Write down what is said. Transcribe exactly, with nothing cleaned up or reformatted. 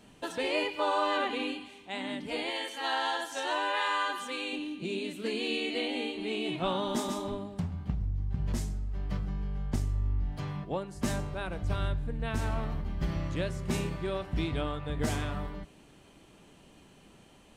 before me, and his love surrounds me. He's leading me home. One step at a time for now. Just keep your feet on the ground.